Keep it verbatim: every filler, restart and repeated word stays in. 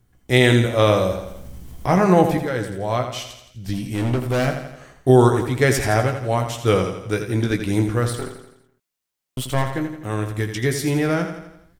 And uh, I don't know if you guys watched the end of that, or if you guys haven't watched the, the end of the game presser was talking. I don't know if you guys, did you guys see any of that?